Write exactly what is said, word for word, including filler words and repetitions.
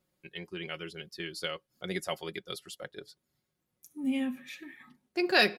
including others in it too. So I think it's helpful to get those perspectives. Yeah, for sure. I think a